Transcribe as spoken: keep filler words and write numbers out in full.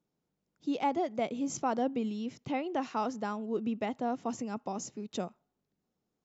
he added that his father believed tearing the house down would be better for Singapore's future